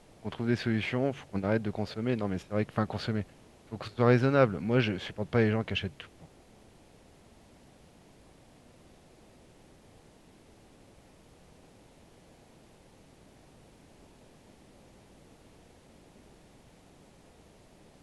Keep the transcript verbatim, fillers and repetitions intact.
qu'on trouve des solutions, faut qu'on arrête de consommer. Non, mais c'est vrai que, enfin, consommer, faut qu'on soit raisonnable. Moi, je supporte pas les gens qui achètent tout.